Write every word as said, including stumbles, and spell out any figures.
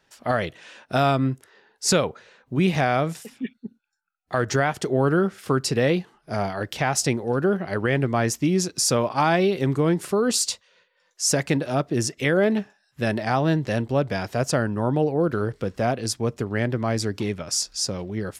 All right. Um, so we have our draft order for today, uh, our casting order. I randomized these. So I am going first. Second up is Aaron, then Alan, then Bloodbath. That's our normal order, but that is what the randomizer gave us. So we are